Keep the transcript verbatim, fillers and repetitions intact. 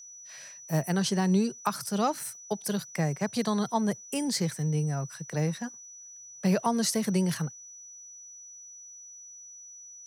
Uh, en als je daar nu achteraf op terugkijkt, heb je dan een ander inzicht in dingen ook gekregen? Ben je anders tegen dingen gaan?